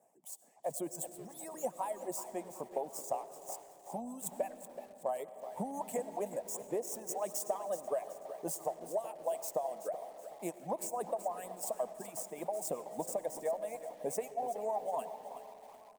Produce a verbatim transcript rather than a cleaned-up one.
And so it's this really high-risk thing for both sides. Who's better, right? Who can win this? This is like Stalingrad. This is a lot like Stalingrad. It looks like the lines are pretty stable, so it looks like a stalemate. This ain't World War One.